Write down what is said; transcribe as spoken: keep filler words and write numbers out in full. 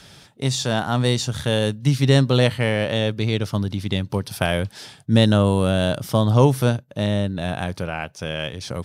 is uh, aanwezig uh, dividendbelegger, uh, beheerder van de dividendportefeuille, Menno uh, van Hoven. En uh, uiteraard uh, is ook